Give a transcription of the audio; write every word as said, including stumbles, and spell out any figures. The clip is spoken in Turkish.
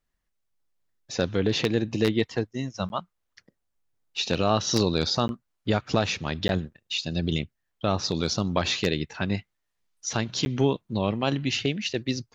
Mesela böyle şeyleri dile getirdiğin zaman işte rahatsız oluyorsan yaklaşma, gelme. İşte ne bileyim rahatsız oluyorsan başka yere git. Hani sanki bu normal bir şeymiş de biz